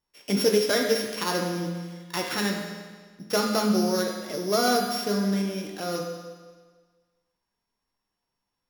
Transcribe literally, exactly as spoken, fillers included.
And so they started this academy. I kind of jumped on board. I loved so many of